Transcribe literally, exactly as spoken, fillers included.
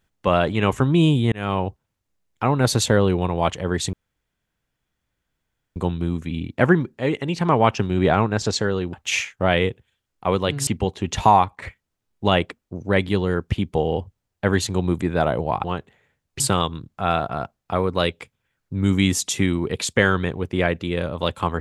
But, you know, for me, you know, I don't necessarily want to watch every single movie. Every anytime I watch a movie, I don't necessarily watch, right? I would like mm-hmm. people to talk like regular people every single movie that I watch. I want some uh I would like movies to experiment with the idea of like conversation